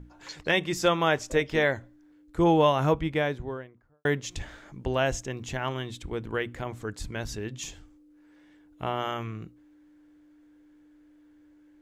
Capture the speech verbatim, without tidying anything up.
Thank you so much. Take care. Cool. Well, I hope you guys were encouraged, blessed, and challenged with Ray Comfort's message. Um...